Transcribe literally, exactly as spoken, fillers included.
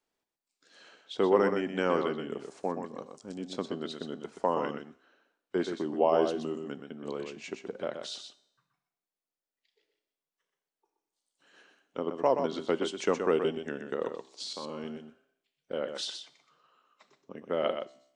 So what I need now is I need a formula. I need something that's going to define basically y's movement in relationship to x. Now the problem is if I just jump right in here and go sine x like that,